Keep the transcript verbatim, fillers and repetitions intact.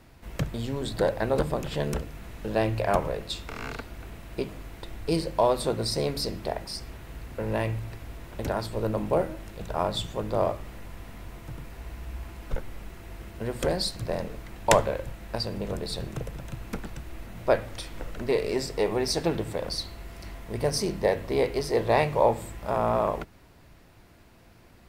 use the another function rank average. It is also the same syntax. Rank, it asks for the number, it asks for the reference, then order, ascending or descending. But there is a very subtle difference. We can see that there is a rank of uh,